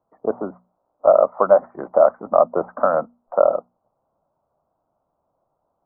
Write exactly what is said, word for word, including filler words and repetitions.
This is uh, for next year's taxes, not this current uh,